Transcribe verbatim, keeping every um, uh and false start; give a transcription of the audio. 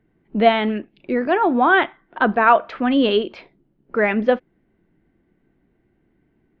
then you're going to want about twenty-eight grams of